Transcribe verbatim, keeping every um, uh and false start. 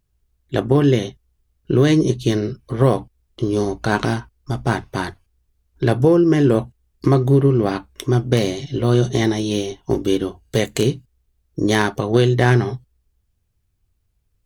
labole lweny i kin rok nyo kaka mapatpat. Labol me lok ma gudo lwak maber loyo en aye obedo peki nya pa wel dano.